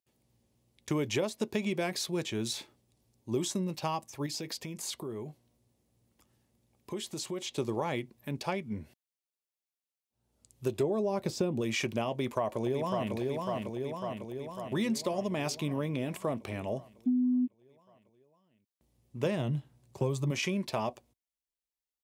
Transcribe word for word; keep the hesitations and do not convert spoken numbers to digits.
To adjust the piggyback switches, loosen the top three sixteenths screw, push the switch to the right and tighten. The door lock assembly should now be properly aligned. Properly aligned. Properly aligned. Properly aligned. Reinstall the masking ring and front panel. Then, close the machine top